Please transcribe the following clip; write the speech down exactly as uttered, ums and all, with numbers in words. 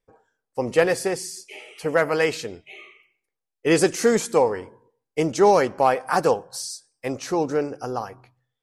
from Genesis to Revelation. It is a true story, enjoyed by adults and children alike.